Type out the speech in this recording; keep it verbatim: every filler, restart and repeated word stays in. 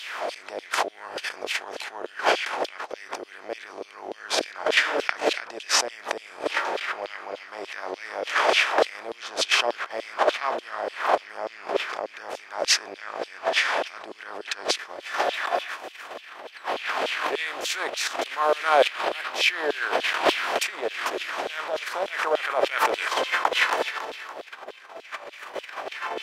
nineteen ninety-four in the fourth quarter. I played through it and made it a little worse. And I, I, I did the same thing when I, when I made that layup. And it was just a sharp pain. I'll be alright. I mean, I'm, I'm definitely not sitting down. And I'll do whatever it takes to play. Game six tomorrow night. Not sure. T N T. And I'm going to wrap it up after this.